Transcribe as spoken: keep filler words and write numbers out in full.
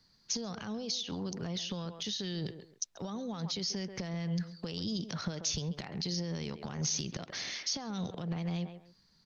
这种安慰食物来说，就是往往就是跟回忆和情感就是有关系的。像我奶奶